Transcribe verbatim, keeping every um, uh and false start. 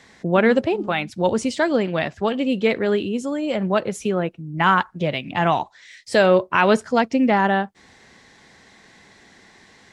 what are the pain points? What was he struggling with? What did he get really easily? And what is he like not getting at all? So I was collecting data.